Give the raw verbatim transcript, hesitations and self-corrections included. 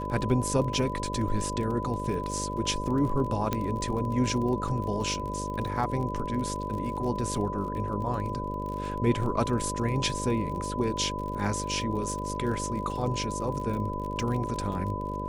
had been subject to hysterical fits which threw her body into unusual convulsions, and having produced an equal disorder in her mind, made her utter strange sayings which, as she was scarcely conscious of them during the time,